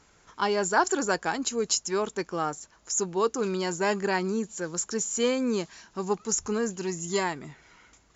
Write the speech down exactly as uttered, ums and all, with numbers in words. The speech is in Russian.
А я завтра заканчиваю четвертый класс. В субботу у меня за границей, в воскресенье выпускной с друзьями.